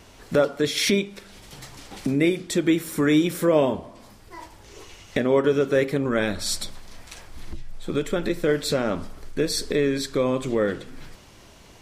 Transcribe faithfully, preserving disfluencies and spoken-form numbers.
that the sheep need to be free from in order that they can rest. So the twenty-third Psalm, this is God's word.